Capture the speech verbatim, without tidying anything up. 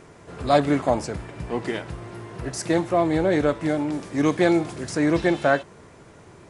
live grill concept. Okay. It came from, you know, European, European, it's a European fact.